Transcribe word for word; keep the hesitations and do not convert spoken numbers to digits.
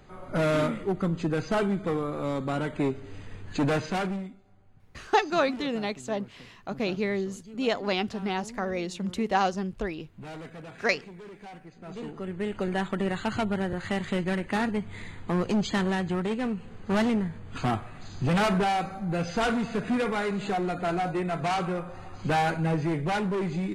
حکم چې د ساوي په باره کې چې د ساوي I'm going through the next one. Okay, here's the Atlanta NASCAR race from two thousand three. Great. بالکل بالکل دا خو ډیره ښه خبره ده خیر ښېګړې کار دی او انشاءالله جوړېږم ولې نه ها جناب دا د ساوي سفیره به انشاءالله تعالی دینه بعد دا نازي اقبال به یې